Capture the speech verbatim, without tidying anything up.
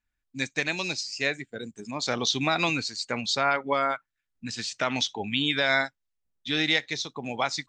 ne- tenemos necesidades diferentes, ¿no? O sea, los humanos necesitamos agua, necesitamos comida. Yo diría que eso como básico